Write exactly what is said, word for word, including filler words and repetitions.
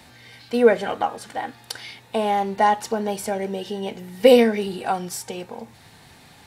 the original dolls of them. And that's when they started making it very unstable.